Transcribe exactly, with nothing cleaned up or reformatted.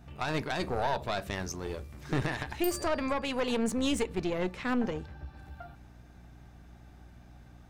I think I think we're all probably fans of Leo. Who starred in Robbie Williams' music video, Candy?